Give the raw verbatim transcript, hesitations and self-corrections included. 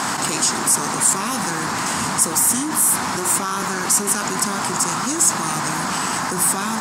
So the father, so since the father, since I've been talking to his father, the father